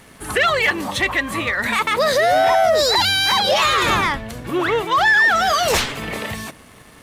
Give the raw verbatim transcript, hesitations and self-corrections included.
Zillion chickens here! Woohoo! Yeah! Yeah!